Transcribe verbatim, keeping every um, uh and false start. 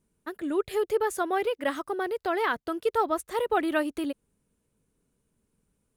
Bank ଲୁଟ୍ ହେଉଥିବା ସମୟରେ ଗ୍ରାହକମାନେ ତଳେ ଆତଙ୍କିତ ଅବସ୍ଥାରେ ପଡ଼ି ରହିଥିଲେ।